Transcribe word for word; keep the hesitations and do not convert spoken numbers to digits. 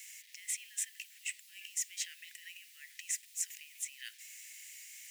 जैसी नस्ल की खुशबू आएगी इसमें शामिल करेंगे वन टीस्पून सफ़ेद ज़ीरा।